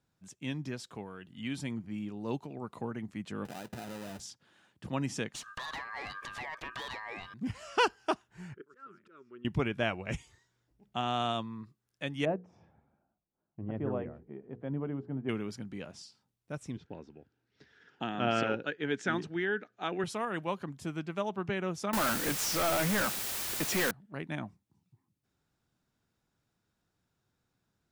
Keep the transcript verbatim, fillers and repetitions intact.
in Discord using the local recording feature of iPadOS twenty-six. It sounds dumb when you put it that way. Um, and yet, and yet I feel like if anybody was going to do it, it was going to be us. That seems plausible. Um, uh, so uh, if it sounds yeah. weird, uh, we're sorry. Welcome to the Developer Beta Summer. It's uh, here. It's here right now.